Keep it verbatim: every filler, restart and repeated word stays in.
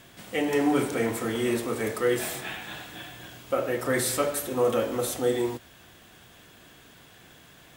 And then we've been for years with our grief, but that grief's fixed and I don't miss meeting